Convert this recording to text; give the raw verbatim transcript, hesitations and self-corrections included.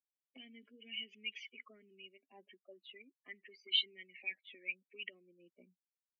Tanagura has mixed economy with agriculture and precision manufacturing predominating.